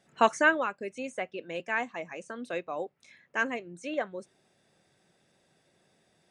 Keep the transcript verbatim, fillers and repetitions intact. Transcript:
學生話佢知石硤尾街係喺深水埗，但係唔知有冇